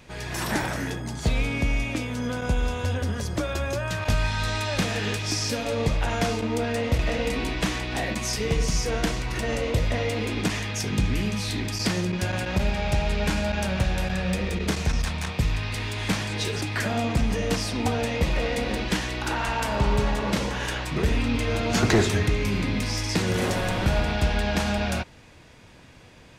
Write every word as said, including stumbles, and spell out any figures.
Demons burn, so I wait, anticipate to meet you tonight. Just come this way, I will bring your Forgive me.